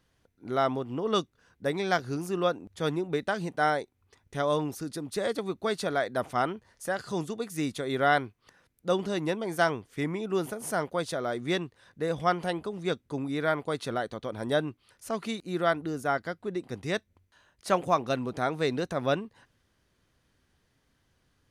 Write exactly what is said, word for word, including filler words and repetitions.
là một nỗ lực đánh lạc hướng dư luận cho những bế tắc hiện tại. Theo ông, sự chậm trễ trong việc quay trở lại đàm phán sẽ không giúp ích gì cho Iran, đồng thời nhấn mạnh rằng phía Mỹ luôn sẵn sàng quay trở lại Viên để hoàn thành công việc cùng Iran quay trở lại thỏa thuận hạt nhân sau khi Iran đưa ra các quyết định cần thiết. Trong khoảng gần một tháng về nước tham vấn,